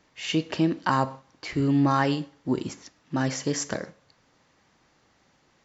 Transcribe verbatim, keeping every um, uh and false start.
She came up to me with my sister.